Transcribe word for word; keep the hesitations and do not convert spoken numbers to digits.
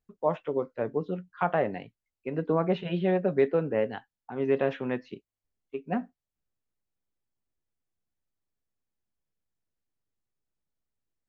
কষ্ট করতে হয়, প্রচুর খাটায় নাই, কিন্তু তোমাকে সেই হিসেবে তো বেতন দেয় না, আমি যেটা শুনেছি, ঠিক না?